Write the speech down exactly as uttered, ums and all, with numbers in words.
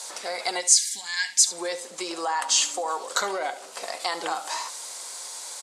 Okay, and it's flat with the latch forward. Correct. Okay, and up.